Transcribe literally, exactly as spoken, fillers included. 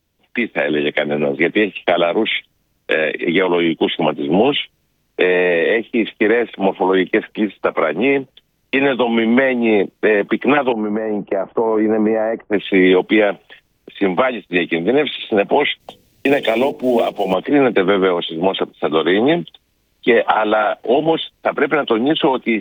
Τι θα έλεγε κανένας, γιατί έχει χαλαρούς ε, γεωλογικούς σχηματισμούς, ε, έχει ισχυρές μορφολογικές κλίσεις στα πρανή, είναι δομημένη, ε, πυκνά δομημένη, και αυτό είναι μια έκθεση η οποία συμβάλλει στη διακινδύνευση. Συνεπώς είναι καλό που απομακρύνεται βέβαια ο σεισμός από τη Σαντορίνη, και, αλλά όμως θα πρέπει να τονίσω ότι